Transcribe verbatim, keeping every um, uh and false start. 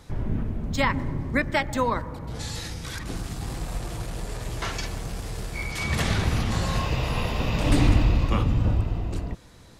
Jack, rip that door. Huh.